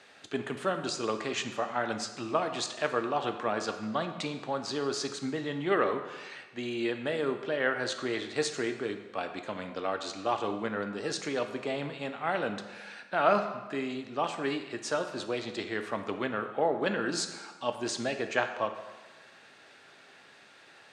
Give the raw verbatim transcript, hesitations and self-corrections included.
It's been confirmed as the location for Ireland's largest ever lotto prize of nineteen point zero six million euro. The Mayo player has created history by becoming the largest lotto winner in the history of the game in Ireland. Now, the lottery itself is waiting to hear from the winner or winners of this mega jackpot